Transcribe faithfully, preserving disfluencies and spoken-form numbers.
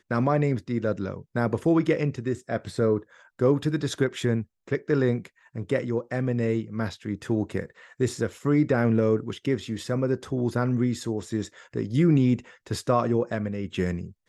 Now, my name's D Ludlow. Now, before we get into this episode, go to the description, click the link, and get your M and A Mastery Toolkit. This is a free download which gives you some of the tools and resources that you need to start your M and A journey.